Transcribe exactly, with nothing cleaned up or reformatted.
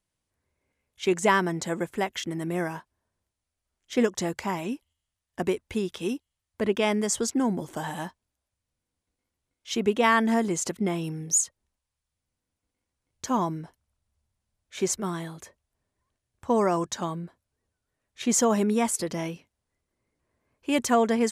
She examined her reflection in the mirror. She looked okay, a bit peaky, but again this was normal for her. She began her list of names. Tom. She smiled. Poor old Tom. She saw him yesterday. He had told her his